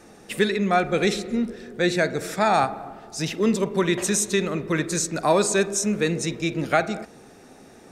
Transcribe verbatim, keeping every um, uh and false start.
Ich will Ihnen mal berichten, welcher Gefahr sich unsere Polizistinnen und Polizisten aussetzen, wenn sie gegen radikale